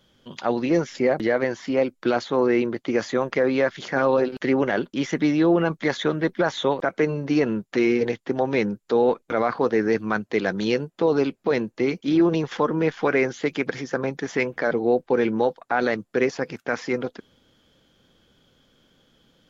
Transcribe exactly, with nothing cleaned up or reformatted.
audiencia ya vencía el plazo de investigación que había fijado el tribunal y se pidió una ampliación de plazo. Está pendiente en este momento trabajo de desmantelamiento del puente y un informe forense que precisamente se encargó por el M O P a la empresa que está haciendo este